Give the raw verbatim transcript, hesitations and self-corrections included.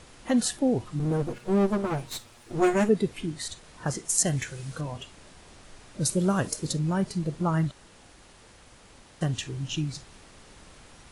Henceforth we know that all the light, wherever diffused, has its centre in God, as the light that enlightened the blind centre in Jesus.